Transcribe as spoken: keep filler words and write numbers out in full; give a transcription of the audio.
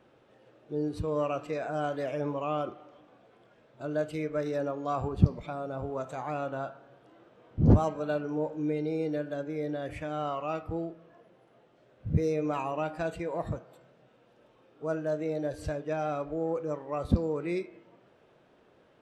من سورة آل عمران التي بين الله سبحانه وتعالى فضل المؤمنين الذين شاركوا في معركة أحد والذين استجابوا للرسول